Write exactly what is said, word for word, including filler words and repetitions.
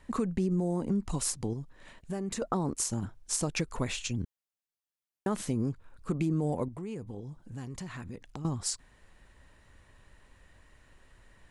could be more impossible than to answer such a question. Nothing could be more agreeable than to have it asked.